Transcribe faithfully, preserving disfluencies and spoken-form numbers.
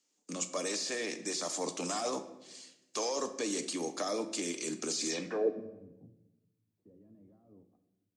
Nos parece desafortunado, torpe y equivocado que el presidente